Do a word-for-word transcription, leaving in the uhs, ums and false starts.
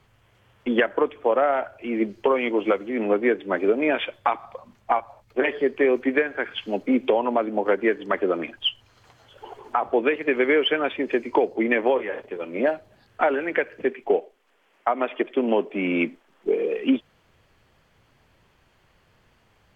για πρώτη φορά η πρώην Ιουγκοσλαβική Δημοκρατία της Μακεδονίας αποδέχεται ότι δεν θα χρησιμοποιεί το όνομα Δημοκρατία της Μακεδονίας. Αποδέχεται βεβαίως ένα συνθετικό που είναι Βόρεια Μακεδονία, αλλά είναι κάτι θετικό. Άμα σκεφτούμε ότι ε,